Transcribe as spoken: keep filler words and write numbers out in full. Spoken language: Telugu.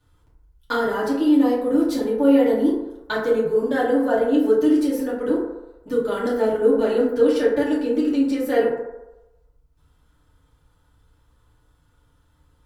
ఆ రాజకీయ నాయకుడు చనిపోయాడని అతని గూండాలు వారిని ఒత్తిడి చేసినప్పుడు దుకాణదారులు భయంతో షట్టర్లు కిందికి దించేశారు.